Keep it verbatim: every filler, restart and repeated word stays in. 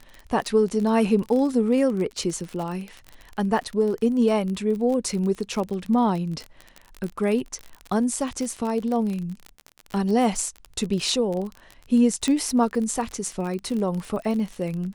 that will deny him all the real riches of life, and that will in the end reward him with a troubled mind, a great, unsatisfied longing, unless, to be sure, he is too smug and satisfied to long for anything.